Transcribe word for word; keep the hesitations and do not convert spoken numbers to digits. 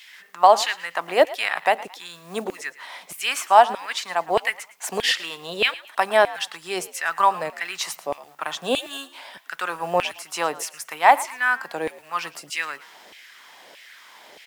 Волшебной таблетки, опять-таки, не будет. Здесь важно очень работать с мышлением. Понятно, что есть огромное количество упражнений, которые вы можете делать самостоятельно, которые вы можете делать